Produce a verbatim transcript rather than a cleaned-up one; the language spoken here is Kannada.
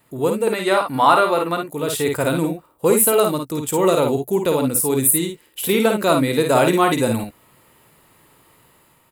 ಒಂದನೆಯ ಮಾರವರ್ಮನ್ ಕುಲಶೇಖರನು ಹೊಯ್ಸಳ ಮತ್ತು ಚೋಳರ ಒಕ್ಕೂಟವನ್ನು ಸೋಲಿಸಿ ಶ್ರೀಲಂಕಾ ಮೇಲೆ ದಾಳಿ ಮಾಡಿದನು.